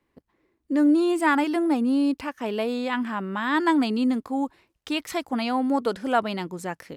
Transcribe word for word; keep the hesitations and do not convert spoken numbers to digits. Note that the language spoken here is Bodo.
नोंनि जानाय लोंनायनि थाखायलाय आंहा मा नांनायनि नोंखौ केक सायख'नायाव मदद होलाबायनांगौ जाखो!